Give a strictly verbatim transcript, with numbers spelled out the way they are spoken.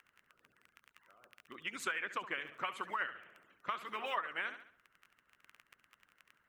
You can say it. It's okay. It comes from where? It comes from the Lord. Amen?